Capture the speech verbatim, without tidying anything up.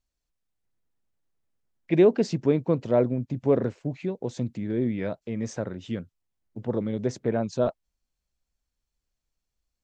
Creo que sí puede encontrar algún tipo de refugio o sentido de vida en esa religión, o por lo menos de esperanza.